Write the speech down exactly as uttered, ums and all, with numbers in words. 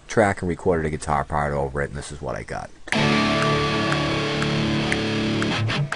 track and recorded a guitar part over it, and this is what I got.